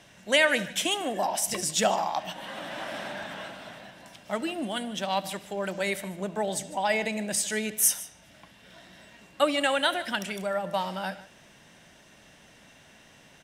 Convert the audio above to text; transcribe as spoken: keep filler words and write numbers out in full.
Larry King lost his job. Are we one jobs report away from liberals rioting in the streets? Oh, you know, another country where Obama